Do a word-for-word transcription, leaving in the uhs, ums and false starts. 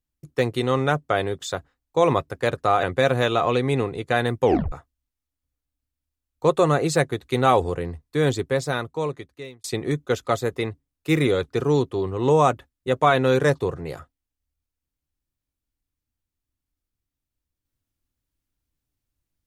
Sittenkin on näppäinyksä, kolmatta kertaa en perheellä oli minun ikäinen poika. Kotona isä kytki nauhurin, työnsi pesään kolmekymmentä Gamesin ykköskasetin, kirjoitti ruutuun load ja painoi returnia.